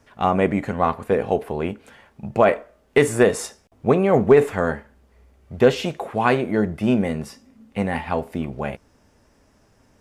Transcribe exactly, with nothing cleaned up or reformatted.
Uh, maybe you can rock with it, hopefully. But it's this. When you're with her, does she quiet your demons in a healthy way?